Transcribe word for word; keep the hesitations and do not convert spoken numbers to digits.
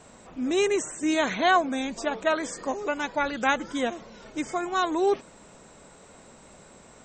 me inicia realmente aquela escola na qualidade que é. E foi uma luta.